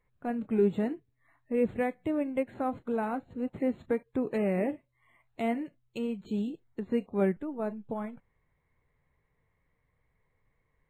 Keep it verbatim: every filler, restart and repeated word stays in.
Conclusion: refractive index of glass with respect to air, N A G, is equal to one point